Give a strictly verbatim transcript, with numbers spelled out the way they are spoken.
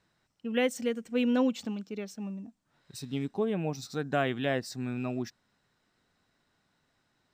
Является ли это твоим научным интересом именно? Средневековье, можно сказать, да, является моим научным